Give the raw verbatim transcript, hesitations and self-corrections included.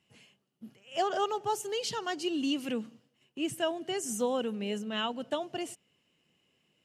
Eu, eu não posso nem chamar de livro. Isso é um tesouro mesmo, é algo tão precioso.